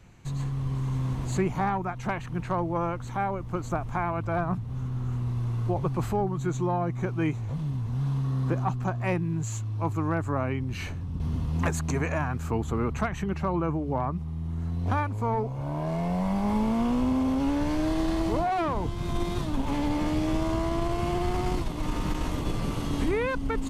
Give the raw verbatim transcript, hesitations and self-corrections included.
see how that traction control works, how it puts that power down, what the performance is like at the the upper ends of the rev range. Let's give it a handful. So we've got traction control level one, handful. Whoa! Yep, it's